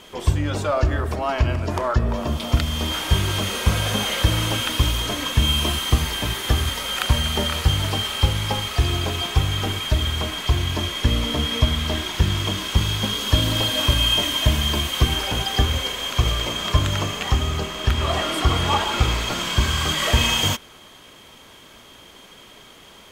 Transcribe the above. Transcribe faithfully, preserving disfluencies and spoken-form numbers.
You'll see us out here flying in the dark a lot of times.